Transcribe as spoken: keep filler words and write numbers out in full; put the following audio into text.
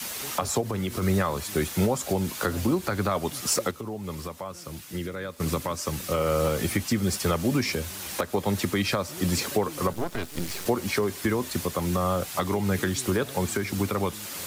особо не поменялось. То есть мозг, он как был тогда вот с огромным запасом, невероятным запасом э, эффективности на будущее, так вот он типа и сейчас и до сих пор работает, и до сих пор еще вперед, типа там на огромное количество лет он все еще будет работать.